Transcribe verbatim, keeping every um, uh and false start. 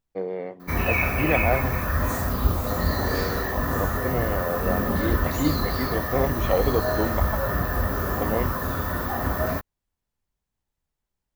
آآ مقضّينا معاهم و وربنا يعني إيه، أكيد، أكيد ربنا مش هيرضى بظُلم حد، تمام؟